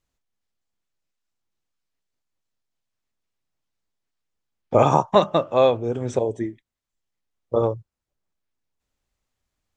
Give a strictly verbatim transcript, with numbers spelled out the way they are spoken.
اه اه بيرمي صواريخ. اه